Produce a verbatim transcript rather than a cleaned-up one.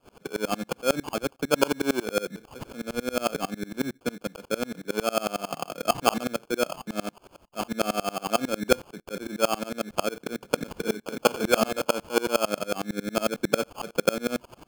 يعني فاهم حاجات كده برضه بتحس ان هي يعني دي السنة انت فاهم اللي هي احنا عملنا كده، احنا احنا عملنا انجاز في التاريخ ده، عملنا مش عارف ايه الفترة دي عملنا فيها يعني نقلة بلاد في حتة تانية